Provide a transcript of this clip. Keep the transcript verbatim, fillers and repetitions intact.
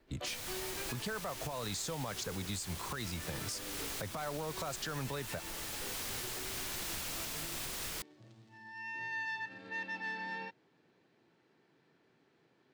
We care about quality so much that we do some crazy things, like buy a world-class German blade fab.